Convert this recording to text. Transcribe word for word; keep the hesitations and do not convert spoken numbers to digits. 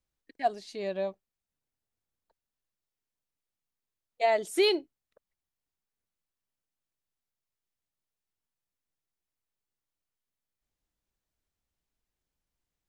Çalışıyorum. Gelsin.